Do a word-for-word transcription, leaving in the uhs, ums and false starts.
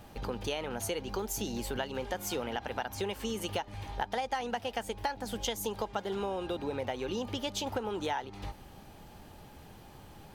Contiene una serie di consigli sull'alimentazione e la preparazione fisica. L'atleta ha in bacheca settanta successi in Coppa del Mondo, due medaglie olimpiche e cinque mondiali.